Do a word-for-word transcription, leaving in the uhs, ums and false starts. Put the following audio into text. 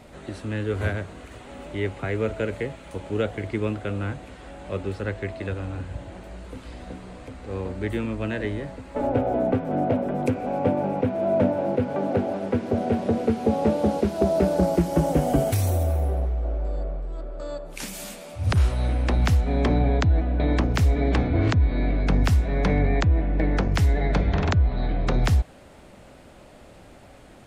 इसमें जो है ये फाइबर करके और पूरा खिड़की बंद करना है और दूसरा खिड़की लगाना है। तो वीडियो में बने रहिए।